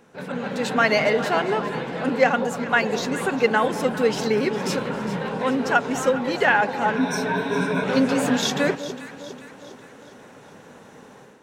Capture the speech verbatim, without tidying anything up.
Durch meine Eltern und wir haben das mit meinen Geschwistern genauso durchlebt und habe mich so wiedererkannt in diesem Stück.